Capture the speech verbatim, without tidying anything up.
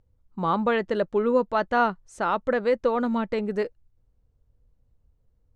மாம்பழத்துல புழுவ பாத்தா சாப்பிடவே தோண மாட்டேங்குது.